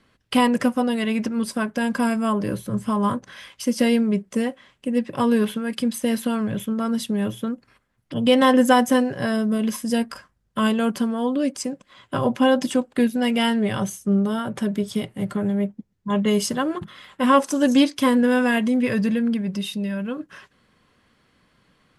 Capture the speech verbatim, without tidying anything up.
Kendi kafana göre gidip mutfaktan kahve alıyorsun falan. İşte çayın bitti. Gidip alıyorsun ve kimseye sormuyorsun, danışmıyorsun. Genelde zaten e, böyle sıcak aile ortamı olduğu için ya o para da çok gözüne gelmiyor aslında. Tabii ki ekonomik durumlar değişir ama e, haftada bir kendime verdiğim bir ödülüm gibi düşünüyorum.